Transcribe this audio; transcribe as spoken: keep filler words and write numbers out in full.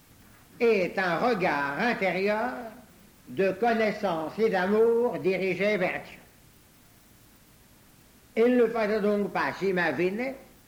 est un regard intérieur de connaissance et d'amour dirigé vers Dieu. Il ne fallait donc pas s'imaginer